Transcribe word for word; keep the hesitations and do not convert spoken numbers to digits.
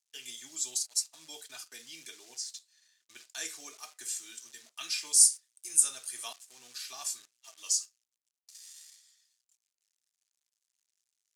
Jusos aus Hamburg nach Berlin gelotst, mit Alkohol abgefüllt und im Anschluss in seiner Privatwohnung schlafen hat lassen.